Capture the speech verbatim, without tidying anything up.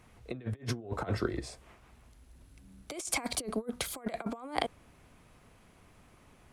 individual countries. This tactic worked for the Obama